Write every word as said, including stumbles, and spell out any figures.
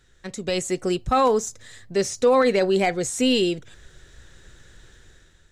And to basically post the story that we had received.